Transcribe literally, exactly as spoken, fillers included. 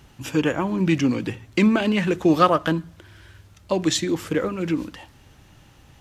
فرعون بجنوده، إما أن يهلكوا غرقا أو بسيوف فرعون وجنوده.